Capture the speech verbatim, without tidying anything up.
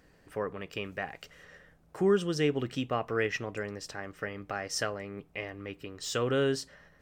for it when it came back. Coors was able to keep operational during this time frame by selling and making sodas,